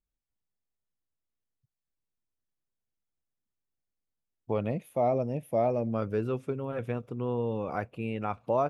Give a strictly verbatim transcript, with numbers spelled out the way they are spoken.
Pô, nem fala, nem fala. Uma vez eu fui num evento no, aqui na P O